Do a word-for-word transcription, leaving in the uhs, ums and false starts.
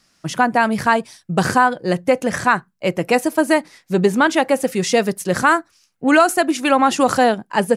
משכנתא עמיחי בחר לתת לך את הכסף הזה, ובזמן שהכסף יושב אצלך, הוא לא עושה בשבילו משהו אחר. אז